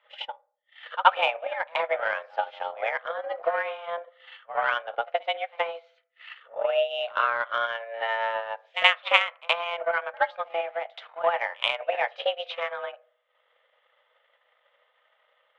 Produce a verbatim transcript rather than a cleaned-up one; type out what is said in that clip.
Okay, we are everywhere on social. We're on the gram. We're on the book that's in your face. We are on uh, Snapchat, and we're on my personal favorite, Twitter. And we are T V channeling